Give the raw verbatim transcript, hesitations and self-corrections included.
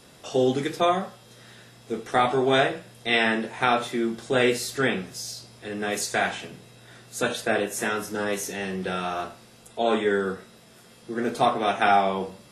hold a guitar the proper way and how to play strings in a nice fashion, such that it sounds nice and uh, all your... We're going to talk about how